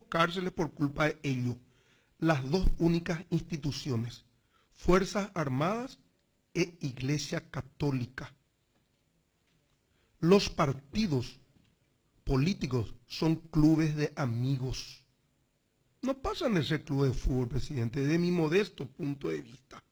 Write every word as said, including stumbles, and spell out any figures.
cárceles por culpa de ello. Las dos únicas instituciones, Fuerzas Armadas e Iglesia Católica. Los partidos políticos son clubes de amigos. No pasan de ser club de fútbol, presidente, de mi modesto punto de vista.